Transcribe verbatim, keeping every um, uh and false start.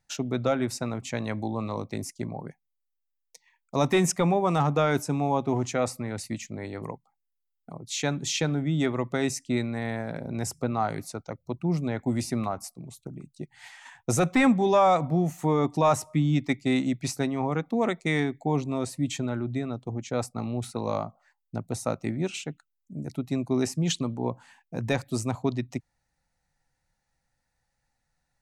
щоб далі все навчання було на латинській мові. Латинська мова, нагадаю, це мова тогочасної освіченої Європи. От ще, ще нові європейські не, не спинаються так потужно, як у вісімнадцятому столітті. Затим була, був клас піїтики і після нього риторики. Кожна освічена людина тогочасна мусила написати віршик. Тут інколи смішно, бо дехто знаходить такі